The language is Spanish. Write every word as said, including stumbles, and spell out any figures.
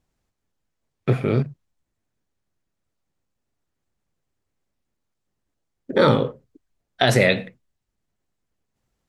Ujú. No, o sea,